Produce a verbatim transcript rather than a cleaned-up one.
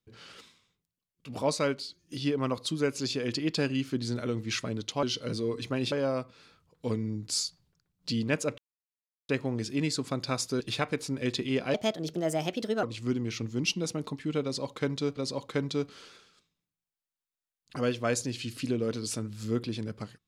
Du brauchst halt hier immer noch zusätzliche L T E-Tarife, die sind alle irgendwie schweineteuer. Also ich meine, ich war ja und die Netzabdeckung ist eh nicht so fantastisch. Ich habe jetzt ein L T E-iPad und ich bin da sehr happy drüber. Und ich würde mir schon wünschen, dass mein Computer das auch könnte, das auch könnte. Aber ich weiß nicht, wie viele Leute das dann wirklich in der Praxis